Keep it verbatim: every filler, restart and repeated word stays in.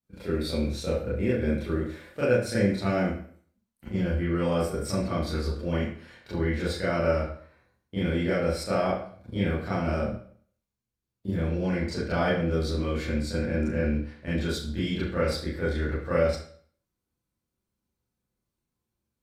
through some of the stuff that he had been through. But at the same time, you know, he realized that sometimes there's a point to where you just gotta, you know, you gotta stop, you know, kind of, you know, wanting to dive in those emotions and, and, and, and just be depressed because you're depressed.